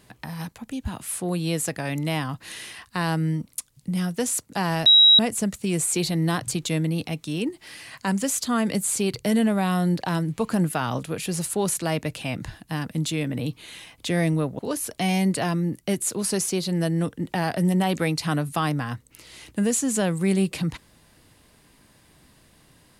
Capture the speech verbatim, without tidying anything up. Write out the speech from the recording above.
uh, probably about four years ago now. Um, now this uh, Remote Sympathy is set in Nazi Germany again. Um, this time it's set in and around um, Buchenwald, which was a forced labour camp um, in Germany during World War Two, and um, it's also set in the uh, in the neighbouring town of Weimar. Now this is a really comp-